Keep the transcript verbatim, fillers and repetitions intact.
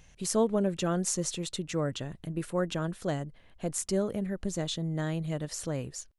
He sold one of John's sisters to Georgia, and before John fled, had still in her possession nine head of slaves.